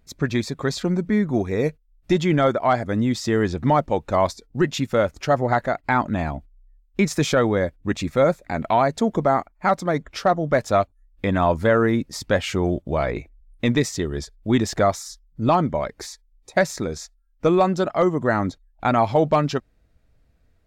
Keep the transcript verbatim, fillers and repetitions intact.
It's producer Chris from The Bugle here. Did you know that I have a new series of my podcast, Richie Firth Travel Hacker, out now? It's the show where Richie Firth and I talk about how to make travel better in our very special way. In this series, we discuss Lime bikes, Teslas, the London Overground, and a whole bunch of